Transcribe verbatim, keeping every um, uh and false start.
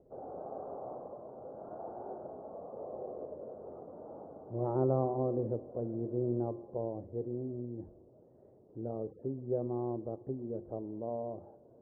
وعلى آله الطيبين الطاهرين لا سيما بقية الله